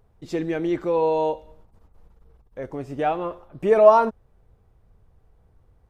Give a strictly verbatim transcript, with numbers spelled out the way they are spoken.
Dice il mio amico, eh, come si chiama? Piero An...